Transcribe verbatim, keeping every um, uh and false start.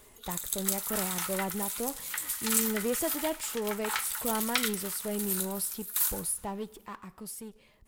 takto nejako reagovať na to. Vie sa teda človek sklamaný zo svojej minulosti postaviť a ako si